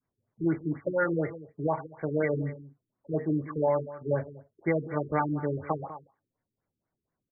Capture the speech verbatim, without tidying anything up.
we can firmly waft away, heading towards the Piedra Grande Hot.